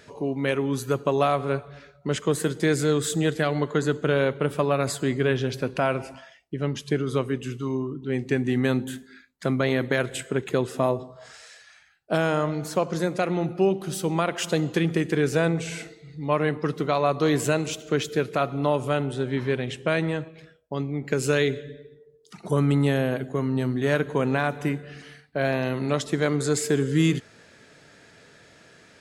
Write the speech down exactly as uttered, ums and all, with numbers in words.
com o mero uso da palavra, mas com certeza o Senhor tem alguma coisa para, para falar à sua igreja esta tarde e vamos ter os ouvidos do, do entendimento também abertos para que Ele fale. Um, só apresentar-me um pouco, sou Marcos, tenho trinta e três anos, moro em Portugal há dois anos, depois de ter estado nove anos a viver em Espanha, onde me casei com a minha, com a minha mulher, com a Nati. Um, nós estivemos a servir